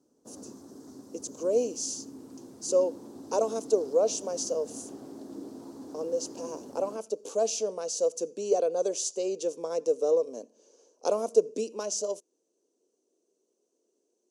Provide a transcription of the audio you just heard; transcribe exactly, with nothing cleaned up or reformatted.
It's grace. So I don't have to rush myself on this path. I don't have to pressure myself to be at another stage of my development. I don't have to beat myself